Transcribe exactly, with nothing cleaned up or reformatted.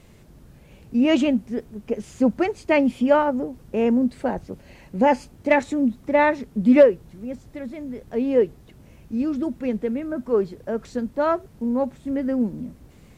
E a gente, se o pente está enfiado, é muito fácil. Vai-se, traz-se um de trás direito, vem-se trazendo a oito. E os do pente, a mesma coisa, acrescentado, um nó por cima da unha.